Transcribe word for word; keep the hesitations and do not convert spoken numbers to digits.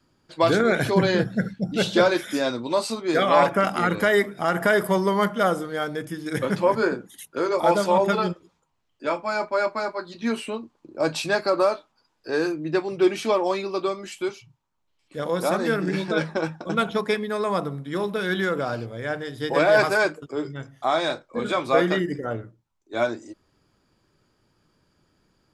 Başka ülke oraya işgal etti yani. Bu nasıl bir Ya arka rahatlık böyle? arkayı arkayı kollamak lazım yani neticede. E tabii. Öyle ha- Adam ata saldırı bin. yapa yapa yapa yapa gidiyorsun. Ya Çin'e kadar. E, bir de bunun dönüşü var. On yılda dönmüştür. Ya o Yani sanıyorum yolda ondan çok emin olamadım. Yolda ölüyor galiba. Yani o, şeyden bir evet evet. hastalık. Ö- Aynen. Hocam zaten Öyleydi galiba. yani